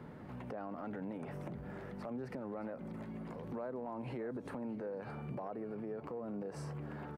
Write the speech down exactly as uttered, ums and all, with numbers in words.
down underneath. So I'm just going to run it right along here between the body of the vehicle and this